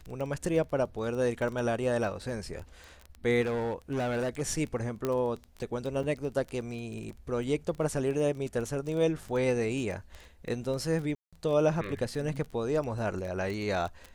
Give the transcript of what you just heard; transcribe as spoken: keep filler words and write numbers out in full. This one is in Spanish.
una maestría para poder dedicarme al área de la docencia. Pero la verdad que sí, por ejemplo, te cuento una anécdota que mi proyecto para salir de mi tercer nivel fue de I A. Entonces vimos todas las Mm, aplicaciones que podíamos darle a la I A.